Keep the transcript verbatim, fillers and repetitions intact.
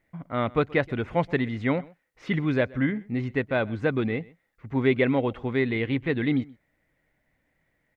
un podcast de France Télévisions. S'il vous a plu, n'hésitez pas à vous abonner. Vous pouvez également retrouver les replays de l'émission.